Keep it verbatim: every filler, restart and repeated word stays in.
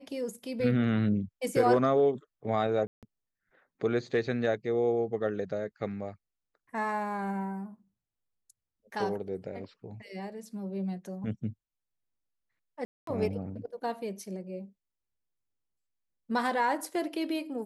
कि उसकी हम्म बेटी हम्म, हम्म। किसी फिर और। वो ना वो वहां जा पुलिस स्टेशन जाके वो वो पकड़ लेता है खंबा, हाँ, तोड़ काफी देता है उसको। है यार इस मूवी में तो। अच्छा मूवी हाँ थी, हाँ। मेरे को तो काफी अच्छे लगे। महाराज करके भी एक मूवी